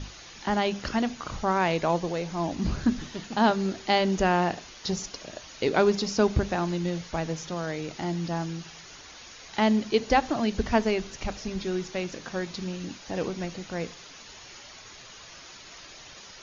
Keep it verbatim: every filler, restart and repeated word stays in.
and I kind of cried all the way home. um, and uh, just, it, I was just so profoundly moved by this story. And um, and it definitely, because I had kept seeing Julie's face, occurred to me that it would make a great